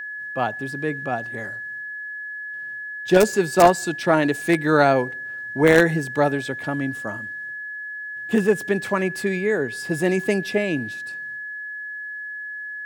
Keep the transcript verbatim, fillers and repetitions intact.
But, there's a big but here. Joseph's also trying to figure out where his brothers are coming from. Because it's been twenty-two years. Has anything changed?